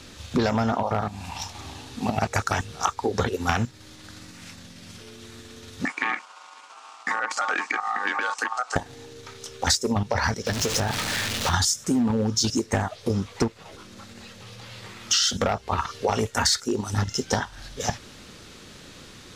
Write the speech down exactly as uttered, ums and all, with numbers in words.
Bila mana orang mengatakan aku beriman, pasti memperhatikan kita, pasti menguji kita untuk seberapa kualitas keimanan kita, ya.